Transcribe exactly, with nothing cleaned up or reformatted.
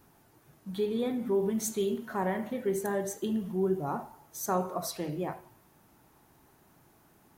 Gillian Rubinstein currently resides in Goolwa, South Australia.